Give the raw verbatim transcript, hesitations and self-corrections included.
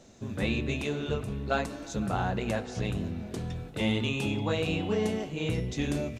Maybe you look like somebody I've seen. Anyway, we're here to